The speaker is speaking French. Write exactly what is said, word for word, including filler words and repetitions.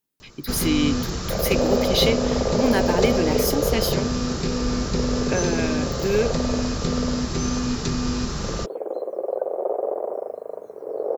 Et tous ces tous tous ces gros clichés. Nous, on a parlé de la sensation, heu, de